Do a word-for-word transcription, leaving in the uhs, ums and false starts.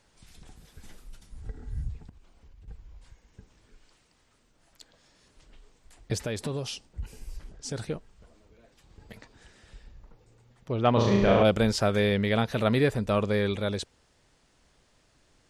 ¿Estáis todos? Sergio. Venga. Pues damos inicio a la rueda de prensa de Miguel Ángel Ramírez, entrenador del Real España.